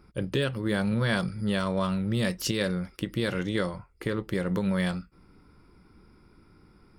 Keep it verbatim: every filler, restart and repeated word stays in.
adek wiye angwen nyawang mia acel ki pyera aryo kelo pyera abongwen.